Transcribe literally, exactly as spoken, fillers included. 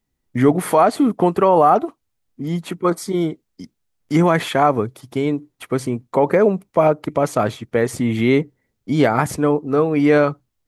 Jogo fácil, controlado. E, tipo assim, e- eu achava que quem, tipo assim, qualquer um pa- que passasse de P S G e Arsenal não ia.